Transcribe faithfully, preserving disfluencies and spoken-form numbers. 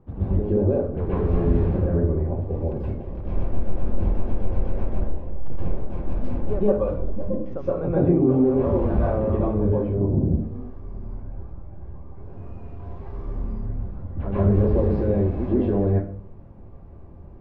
You'll live. And everybody helps the point. Yeah, but something that you will know and have to get on with what you. I mean, that's what we say. We should only have.